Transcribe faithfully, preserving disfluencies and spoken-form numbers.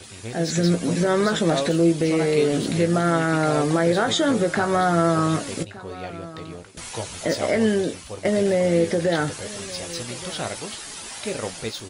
אז זה ממש ממש תלוי במה אירע שם וכמה... אין, אין, אתה יודע.